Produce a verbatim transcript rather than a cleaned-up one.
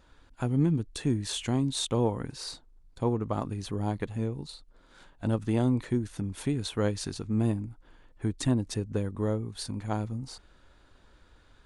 I remember two strange stories told about these ragged hills, and of the uncouth and fierce races of men who tenanted their groves and caverns.